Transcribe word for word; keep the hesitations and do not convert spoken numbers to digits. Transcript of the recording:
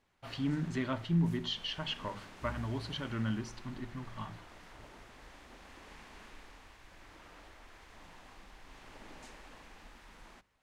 Serafim Serafimowitsch Schaschkow war ein russischer Journalist und Ethnograph.